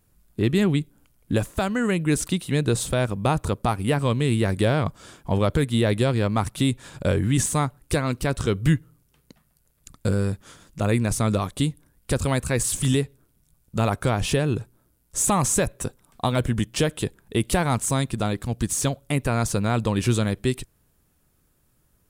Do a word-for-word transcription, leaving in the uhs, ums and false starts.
Eh bien oui, le fameux Ray Gretzky qui vient de se faire battre par Jaromir Jagr. On vous rappelle que Jagr il a marqué euh, huit cent quarante-quatre buts euh, dans la Ligue nationale de hockey, quatre-vingt-treize filets dans la K H L, cent sept en République tchèque et quarante-cinq dans les compétitions internationales dont les Jeux olympiques.